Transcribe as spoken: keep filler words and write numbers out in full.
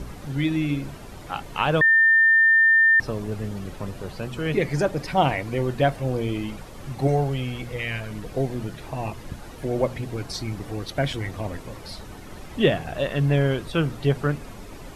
really, I, I don't. So living in the twenty-first century. Yeah, because at the time they were definitely gory and over the top for what people had seen before, especially in comic books. Yeah, and they're sort of different